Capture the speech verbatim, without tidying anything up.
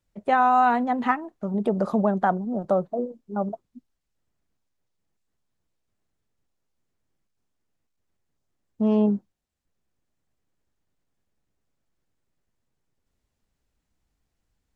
cho nhanh thắng. Ừ, nói chung tôi không quan tâm nhưng mà tôi thấy không. Ừ.